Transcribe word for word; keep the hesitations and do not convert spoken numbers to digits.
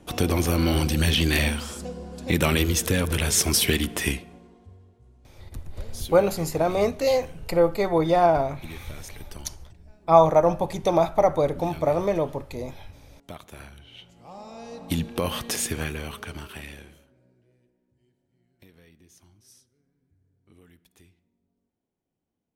Dans un monde imaginaire et dans les mystères de la sensualité. Bueno, sinceramente creo que voy a ahorrar un poquito más para poder comprármelo porque partage. Il porte ses valeurs comme un rêve. Éveil des sens, volupté.